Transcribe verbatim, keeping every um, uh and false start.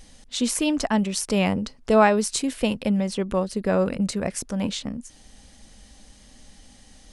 She seemed to understand, though I was too faint and miserable to go into explanations.